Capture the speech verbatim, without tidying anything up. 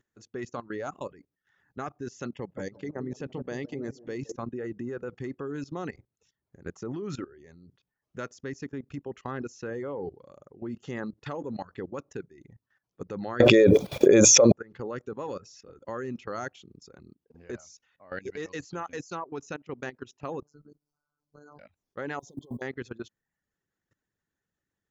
It's based on reality, not this central banking. I mean, central banking is based on the idea that paper is money, and it's illusory. And that's basically people trying to say, oh, uh, we can tell the market what to be, but the market is something collective of us, uh, our interactions, and yeah, it's it, it's not it's not what central bankers tell it to be. Right now, yeah. right now, central bankers are just